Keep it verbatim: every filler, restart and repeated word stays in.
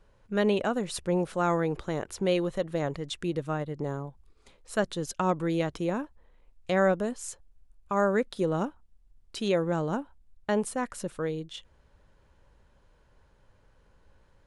Many other spring-flowering plants may with advantage be divided now, such as Aubrietia, Arabis, Auricula, Tiarella, and Saxifrage.